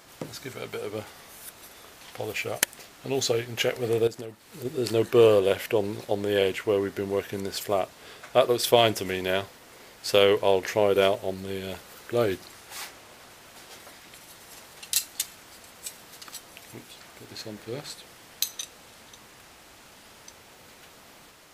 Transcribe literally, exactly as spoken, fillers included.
Let's give it a bit of a polish up, and also you can check whether there's no there's no burr left on on the edge where we've been working this flat. That looks fine to me now, so I'll try it out on the uh, blade. Oops, put this on first.